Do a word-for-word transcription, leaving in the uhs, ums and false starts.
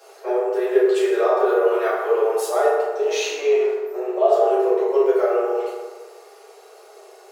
Am întâlnit cu cei de la Apele Române acolo în site și în baza unui protocol pe care îl vom